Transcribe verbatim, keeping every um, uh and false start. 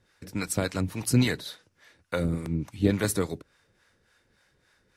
Eine Zeit lang funktioniert, ähm, hier in Westeuropa.